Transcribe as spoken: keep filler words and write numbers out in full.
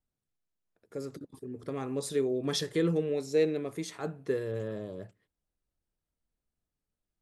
كذا طبقة في المجتمع المصري ومشاكلهم، وازاي ان مفيش حد